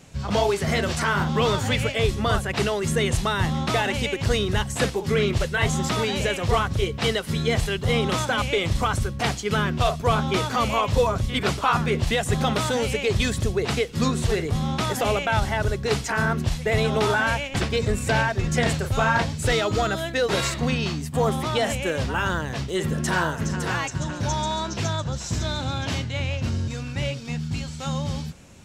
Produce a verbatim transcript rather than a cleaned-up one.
I'm always ahead of time. Rolling free for eight months, I can only say it's mine. Gotta keep it clean, not simple green, but nice and squeezed as a rocket. In a Fiesta, there ain't no stopping. Cross the Apache line, up rocket. Come hardcore, even pop it. Fiesta coming soon, so get used to it, get loose with it. It's all about having a good times, that ain't no lie. So get inside and testify. Say I wanna feel the squeeze. Ford Fiesta line is the time. Like the warmth of a sunny day.